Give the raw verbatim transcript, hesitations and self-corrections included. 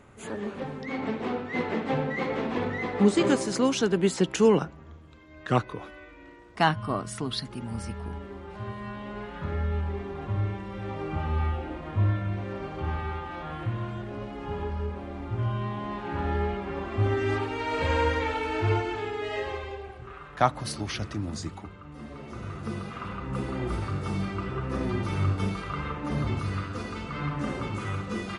Muzika se sluša da bi se čula. Kako? Kako slušati muziku? Kako slušati muziku?